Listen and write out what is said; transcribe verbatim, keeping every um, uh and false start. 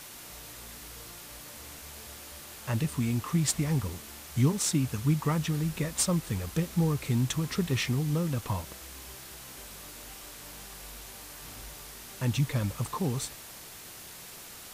And if we increase the angle, you'll see that we gradually get something a bit more akin to a traditional Lollapop. And you can, of course,